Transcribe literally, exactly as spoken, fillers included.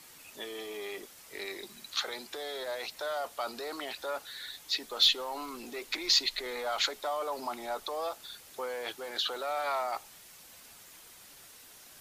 eh, eh, frente a esta pandemia, esta situación de crisis que ha afectado a la humanidad toda, pues Venezuela